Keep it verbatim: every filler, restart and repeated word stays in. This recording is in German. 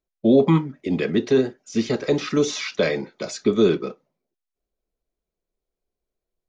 Oben in der Mitte sichert ein Schlussstein das Gewölbe.